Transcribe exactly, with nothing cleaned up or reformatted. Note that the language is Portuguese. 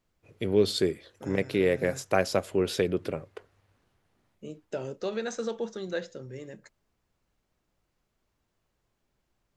E você? Como é que é Ah, gastar essa força aí do trampo? então, eu tô vendo essas oportunidades também, né?